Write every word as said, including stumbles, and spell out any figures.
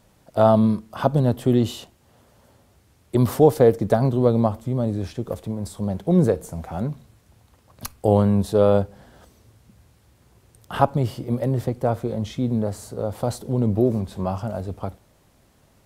Ähm, habe mir natürlich im Vorfeld Gedanken darüber gemacht, wie man dieses Stück auf dem Instrument umsetzen kann. Und äh, habe mich im Endeffekt dafür entschieden, das äh, fast ohne Bogen zu machen, also praktisch